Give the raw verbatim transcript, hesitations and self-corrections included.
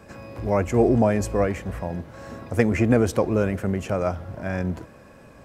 where I draw all my inspiration from. I think we should never stop learning from each other, and